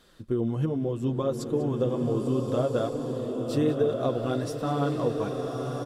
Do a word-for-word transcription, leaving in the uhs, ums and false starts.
په یو مهمه موضوع بحث کوو. دغه موضوع دا ده چې د افغانستان او